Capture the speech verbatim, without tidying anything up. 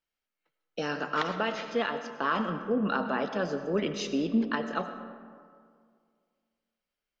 Er arbeitete als Bahn- und Grubenarbeiter sowohl in Schweden als auch